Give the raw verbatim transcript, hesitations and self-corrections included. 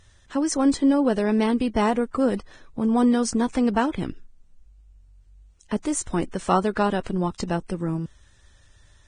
How is one to know whether a man be bad or good when one knows nothing about him?" At this point the father got up and walked about the room.